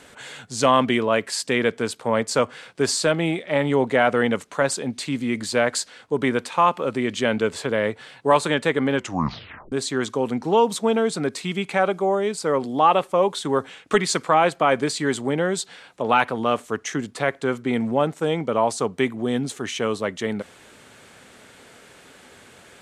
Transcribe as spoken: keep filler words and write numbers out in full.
zombie-like state at this point. So this semi-annual gathering of press and T V execs will be the top of the agenda today. We're also going to take a minute to review this year's Golden Globes winners in the T V categories. There are a lot of folks who were pretty surprised by this year's winners. The lack of love for True Detective being one thing, but also big wins for shows like Jane the